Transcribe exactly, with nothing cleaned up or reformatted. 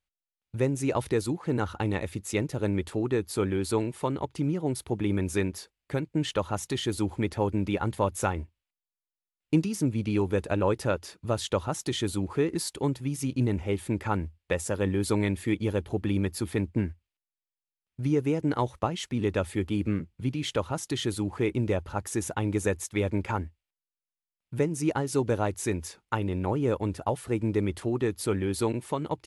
Wenn Sie auf der Suche nach einer effizienteren Methode zur Lösung von Optimierungsproblemen sind, könnten stochastische Suchmethoden die Antwort sein. In diesem Video wird erläutert, was stochastische Suche ist und wie sie Ihnen helfen kann, bessere Lösungen für Ihre Probleme zu finden. Wir werden auch Beispiele dafür geben, wie die stochastische Suche in der Praxis eingesetzt werden kann. Wenn Sie also bereit sind, eine neue und aufregende Methode zur Lösung von Optimierungsproblemen